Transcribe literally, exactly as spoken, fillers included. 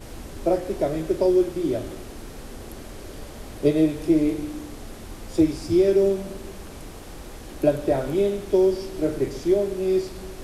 prácticamente todo el día, en el que se hicieron planteamientos, reflexiones,